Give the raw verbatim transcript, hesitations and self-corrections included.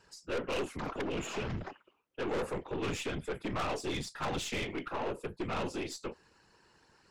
They're both from Collusion. They were from Collusion, fifty miles east. Kind of shame we call it fifty miles east of